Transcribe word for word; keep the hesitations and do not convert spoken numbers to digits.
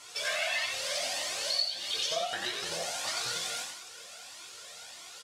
It's not predictable.